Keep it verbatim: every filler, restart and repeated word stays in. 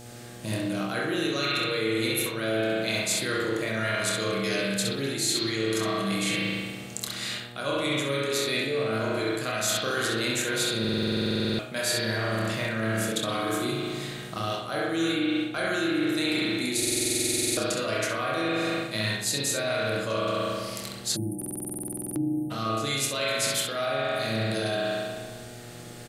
And uh, I really like the way the infrared and spherical panoramas go together. It's a really surreal combination. I hope you enjoyed this video, and I hope it kind of spurs an interest in messing around with panorama photography. Uh, I really, I really didn't think it would be until I tried it, and since then I've been hooked. So, uh, please like and subscribe, and uh,